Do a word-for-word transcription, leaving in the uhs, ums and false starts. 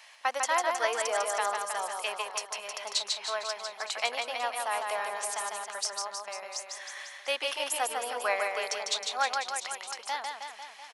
By the time the Blaisdells found themselves able to pay attention to Hillerton or to anything outside their own astounding personal affairs, they became suddenly aware of the attention Hillerton was paying to them.